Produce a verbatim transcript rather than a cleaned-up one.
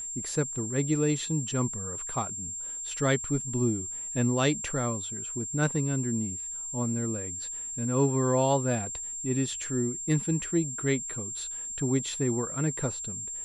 except the regulation jumper of cotton, striped with blue, and light trousers with nothing underneath on their legs, and over all that, it is true, infantry greatcoats to which they were unaccustomed,